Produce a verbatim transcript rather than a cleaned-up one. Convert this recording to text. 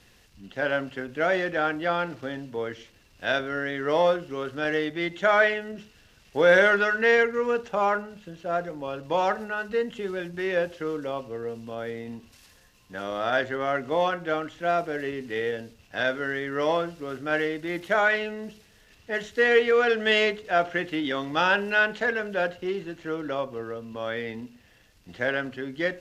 And tell him to dry it on yon whin bush. Every rose, rosemary be times. Where there ne'er grew a thorn since Adam was born, and then she will be a true lover of mine. Now as you are going down Strawberry Lane, every rose, rosemary be times. It's there you will meet a pretty young man, and tell him that he's a true lover of mine. And tell him to get